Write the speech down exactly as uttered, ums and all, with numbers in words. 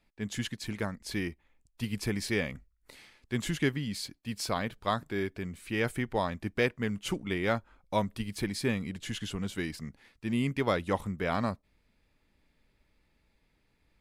den tyske tilgang til digitalisering. Den tyske avis Die Zeit bragte den fjerde februar en debat mellem to læger om digitalisering i det tyske sundhedsvæsen. Den ene, det var Jochen Werner.